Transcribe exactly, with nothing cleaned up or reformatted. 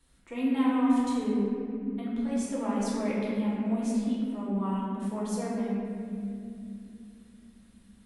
Drain that off too, and place the rice where it can have moist heat for a while before serving.